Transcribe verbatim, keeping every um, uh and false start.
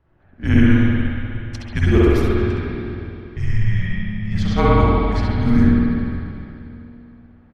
Eh, ¿Qué te lo haces? Eh, y eso es algo que se puede